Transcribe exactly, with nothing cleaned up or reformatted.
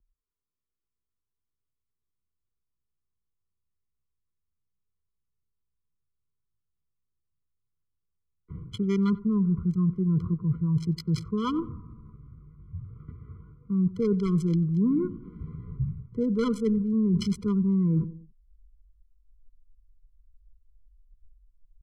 Je vais maintenant vous présenter notre conférencier de ce soir, Théodore Zeldin. Théodore Zeldin est historien